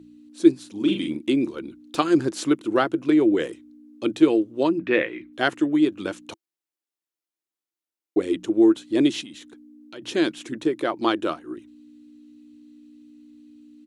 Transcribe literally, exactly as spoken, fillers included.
Since leaving England, time had slipped rapidly away, until one day, after we had left way towards Yeniseisk, I chanced to take out my diary.